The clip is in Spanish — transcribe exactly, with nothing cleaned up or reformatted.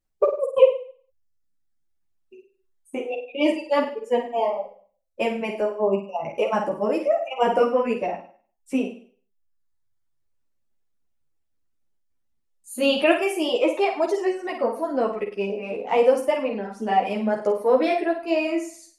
Sí, eres una persona hematofóbica. ¿Hematofóbica? Hematofóbica. Sí. Sí, creo que sí. Es que muchas veces me confundo porque hay dos términos. La hematofobia creo que es